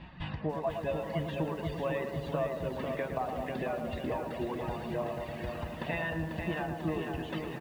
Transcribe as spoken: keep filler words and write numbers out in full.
for like the in-store displays and stuff, so when you go by, you know, you see all the boards and stuff. And yeah, it's really just